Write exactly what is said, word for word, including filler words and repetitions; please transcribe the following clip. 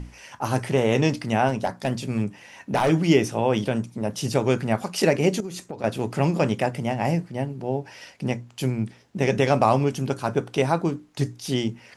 아, 그래. 애는 그냥 약간 좀 날 위해서 이런 그냥 지적을 그냥 확실하게 해주고 싶어가지고 그런 거니까 그냥, 아유, 그냥 뭐, 그냥 좀 내가, 내가 마음을 좀 더 가볍게 하고 듣지.